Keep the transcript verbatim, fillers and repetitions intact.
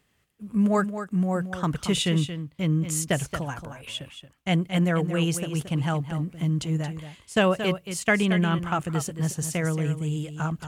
more more, more competition, competition instead, instead of collaboration. collaboration. And, and there are and there ways, ways that we can, that we help, can help and, and, and do, that. do that. So, so it, starting, starting a nonprofit isn't necessarily the um,